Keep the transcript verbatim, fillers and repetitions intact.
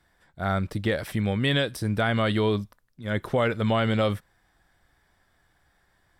um, to get a few more minutes. And Damo, your you know quote at the moment of